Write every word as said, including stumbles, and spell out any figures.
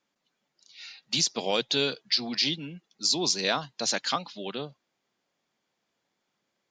Dies bereute Zhu Jin so sehr, dass er krank wurde